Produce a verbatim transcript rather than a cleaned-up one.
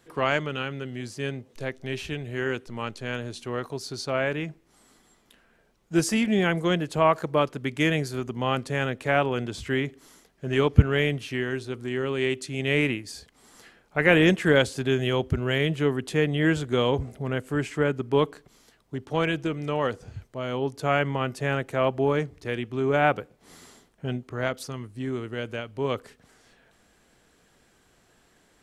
Crime, and I'm the museum technician here at the Montana Historical Society. This evening I'm going to talk about the beginnings of the Montana cattle industry and the open range years of the early eighteen eighties. I got interested in the open range over ten years ago when I first read the book We Pointed Them North by old-time Montana cowboy Teddy Blue Abbott. And perhaps some of you have read that book.